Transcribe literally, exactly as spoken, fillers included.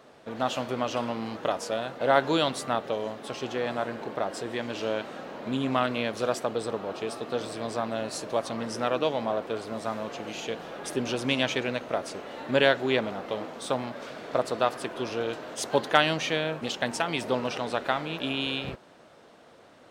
naszą wymarzoną pracę. Reagując na to, co się dzieje na rynku pracy, wiemy, że minimalnie wzrasta bezrobocie. Jest to też związane z sytuacją międzynarodową, ale też związane oczywiście z tym, że zmienia się rynek pracy. My reagujemy na to. Są pracodawcy, którzy spotkają się z mieszkańcami, z Dolnoślązakami i